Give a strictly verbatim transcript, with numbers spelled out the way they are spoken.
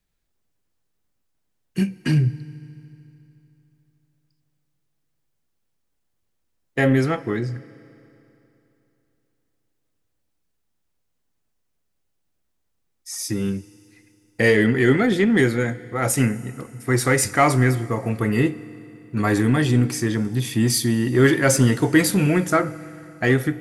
É a mesma coisa. Sim. É, eu, eu imagino mesmo, é. Assim, foi só esse caso mesmo que eu acompanhei, mas eu imagino que seja muito difícil e eu, assim, é que eu penso muito, sabe? Aí eu fico